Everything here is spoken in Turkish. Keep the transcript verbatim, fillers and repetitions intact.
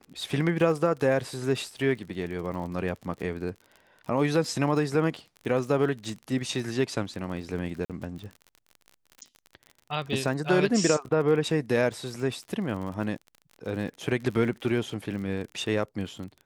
filmi biraz daha değersizleştiriyor gibi geliyor bana onları yapmak evde. Hani o yüzden sinemada izlemek biraz daha böyle ciddi bir şey izleyeceksem sinema izlemeye giderim bence. E Abi sence de öyle değil mi? evet. Biraz daha böyle şey değersizleştirmiyor mu? Hani hani sürekli bölüp duruyorsun filmi, bir şey yapmıyorsun.